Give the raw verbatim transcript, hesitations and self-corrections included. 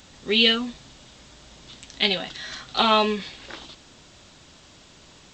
Rio. Anyway, um,